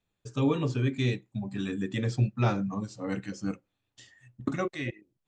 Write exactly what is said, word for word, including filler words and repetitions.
Está bueno, se ve que como que le, le tienes un plan, ¿no? De saber qué hacer. Yo creo que